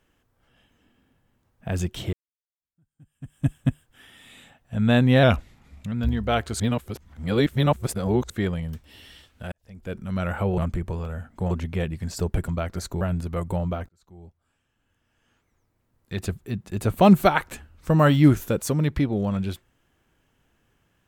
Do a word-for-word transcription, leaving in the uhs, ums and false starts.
as a kid. And then, yeah, and then you're back to, you know, you leave, you know, the feeling. And I think that no matter how old people that are going to get, you can still pick them back to school. Friends about going back to school. It's a, it, it's a fun fact from our youth that so many people want to just